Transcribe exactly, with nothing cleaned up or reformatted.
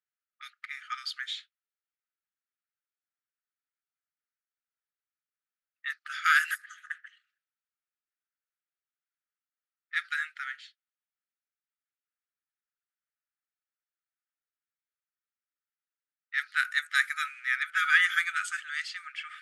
أوكي خلاص ماشي. اتفقنا. ابدأ أنت ماشي. ابدأ ابدأ كده، يعني ابدأ بأي حاجة بقى سهل ماشي ونشوف.